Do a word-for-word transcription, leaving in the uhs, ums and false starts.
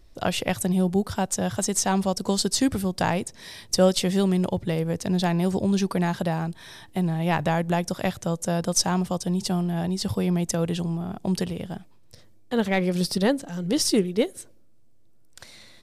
Als je echt een heel boek gaat, uh, gaat zitten samenvatten, kost het superveel tijd. Terwijl het je veel minder oplevert. En er zijn heel veel onderzoeken naar gedaan. En uh, ja, daaruit blijkt toch echt dat, uh, dat samenvatten niet zo'n, uh, niet zo'n goede methode is om, uh, om te leren. En dan ga ik even de studenten aan. Wisten jullie dit?